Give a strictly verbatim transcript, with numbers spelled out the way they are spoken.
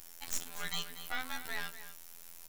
Next morning, Farmer Brown